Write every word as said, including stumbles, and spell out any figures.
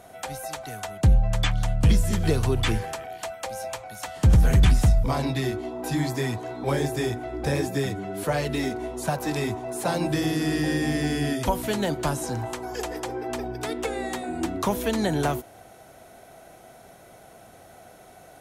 Busy the whole day. Busy, busy, very busy. Monday, Tuesday, Wednesday, Thursday, Friday, Saturday, Sunday. Coughing and passing. Coughing and laughing.